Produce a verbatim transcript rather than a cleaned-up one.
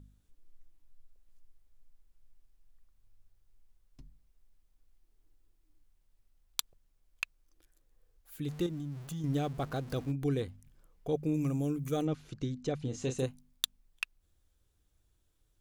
Filɛtɛ nin di n y'a ba ka dakun bolɛ kɔkun ŋmɛrɛmɔlu juana fite ja fiɲɛ sɛsɛ